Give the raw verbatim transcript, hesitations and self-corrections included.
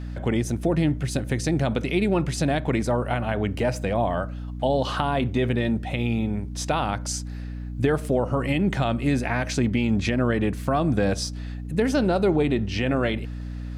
equities and fourteen percent fixed income, but the eighty-one percent equities are, and I would guess they are, all high dividend paying stocks. Therefore, her income is actually being generated from this. There's another way to generate